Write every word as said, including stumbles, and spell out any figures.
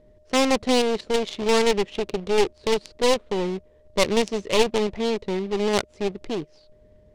Simultaneously she wondered if she could do it so skillfully that Missus Abram Pantin would not see the piece.